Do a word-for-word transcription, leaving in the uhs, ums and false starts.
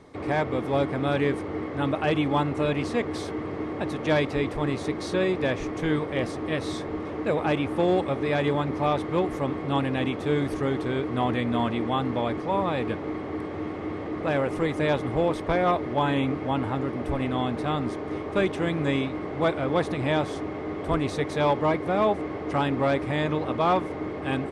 Cab of locomotive number eighty-one thirty-six. That's a J T twenty-six C two S S. There were eighty-four of the eighty-one class built from nineteen eighty-two through to nineteen ninety-one by Clyde. They are a three thousand horsepower, weighing one hundred twenty-nine tonnes, featuring the Westinghouse twenty-six L brake valve, train brake handle above, and